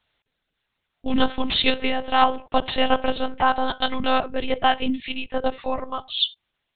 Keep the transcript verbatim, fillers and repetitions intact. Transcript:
Una funció teatral pot ser representada en una varietat infinita de formes.